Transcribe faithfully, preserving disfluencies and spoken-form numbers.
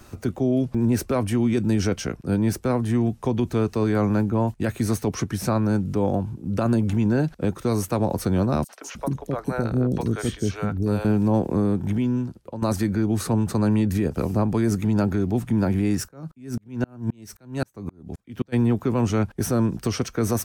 artykułu nie sprawdził jednej rzeczy. Nie sprawdził kodu terytorialnego, jaki został przypisany do danej gminy, która została oceniona. W tym przypadku pragnę podkreślić, że no, gmin o nazwie Grybów są co najmniej dwie, prawda? Bo jest gmina Grybów, gmina wiejska, jest gmina miejska, miasto Grybów. I tutaj nie ukrywam, że jestem troszeczkę zaskoczony